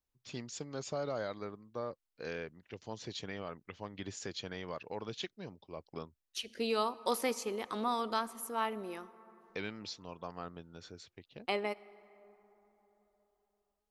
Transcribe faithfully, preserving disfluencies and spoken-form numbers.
Teams'in vesaire ayarlarında e, mikrofon seçeneği var. Mikrofon giriş seçeneği var. Orada çıkmıyor mu kulaklığın? Çıkıyor. O seçili ama oradan ses vermiyor. Emin misin oradan vermediğine sesi peki? Evet.